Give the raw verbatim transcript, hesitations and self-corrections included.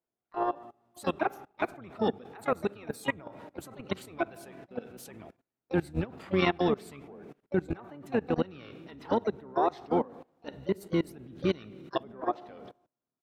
Um, so that's that's pretty cool. But as I was looking at the signal, there's something interesting about the, sig- the, the signal. There's no preamble or sync word. There's nothing to delineate and tell the garage door that this is the beginning of a garage code.